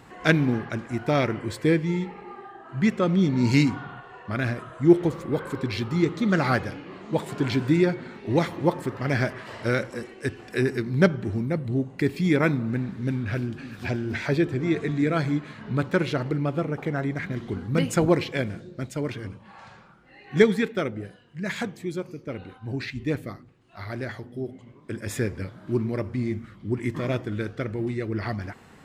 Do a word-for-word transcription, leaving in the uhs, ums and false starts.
أنه الإطار الأستاذي بطميمه معناها يوقف وقفة الجدية كما العادة، وقفة الجدية وقفة معناها نبه نبه كثيرا من من هالحاجات هذه اللي راهي ما ترجع بالمضرة كان علينا نحن الكل. ما نتصورش أنا ما نتصورش أنا لا وزير التربية لا حد في وزارة التربية ما هوش يدافع على حقوق الأساتذة والمربين والإطارات التربوية والعمل.